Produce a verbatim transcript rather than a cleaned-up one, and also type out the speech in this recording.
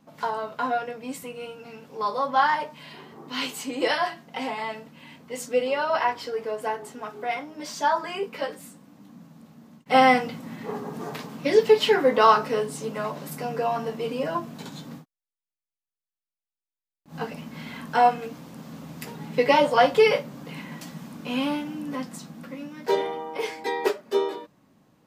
Um, I'm going to be singing Lullaby by Tia, and this video actually goes out to my friend Michelle Lee, cause and here's a picture of her dog, cause you know it's gonna go on the video. Okay, um, if you guys like it, and that's